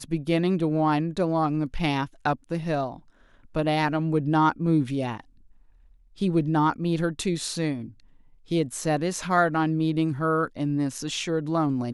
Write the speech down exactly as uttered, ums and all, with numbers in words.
beginning to wind along the path up the hill, but Adam would not move yet. He would not meet her too soon. He had set his heart on meeting her in this assured loneliness.